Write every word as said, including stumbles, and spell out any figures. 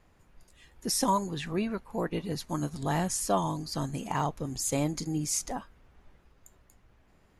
The song was re-recorded as one of the last songs on the album Sandinista!